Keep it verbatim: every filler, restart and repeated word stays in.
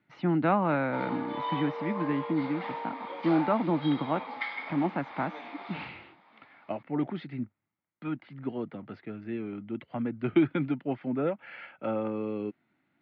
Si on dort, heu, parce que j'ai aussi vu que vous avez fait une vidéo sur ça. Si on dort dans une grotte, comment ça se passe? Alors pour le coup, c'était une petite grotte, hein, parce qu'elle faisait, heu, deux trois mètres de de profondeur. Heu